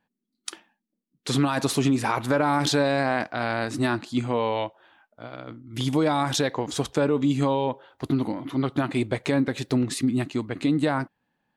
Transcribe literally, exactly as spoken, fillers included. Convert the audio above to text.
To znamená, je to složený z hardwaráře, z nějakého vývojáře, jako softwarového, potom to, to nějaký backend, takže to musí mít nějakého backendák.